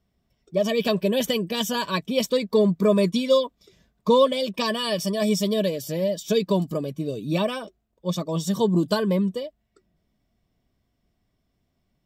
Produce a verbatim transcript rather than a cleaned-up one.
Ya sabéis que aunque no esté en casa, aquí estoy comprometido con el canal, señoras y señores, ¿eh? Soy comprometido. Y ahora os aconsejo brutalmente